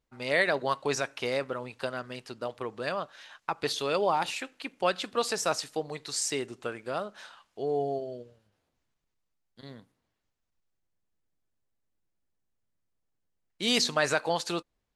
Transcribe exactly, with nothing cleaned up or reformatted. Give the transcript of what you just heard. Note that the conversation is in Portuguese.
merda, alguma coisa quebra, um encanamento dá um problema, a pessoa eu acho que pode te processar se for muito cedo, tá ligado? Ou. Hum. Isso, mas a constru...